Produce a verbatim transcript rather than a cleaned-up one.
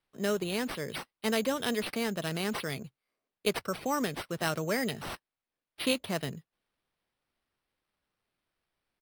know the answers, and I don't understand that I'm answering. It's performance without awareness. Check Kevin.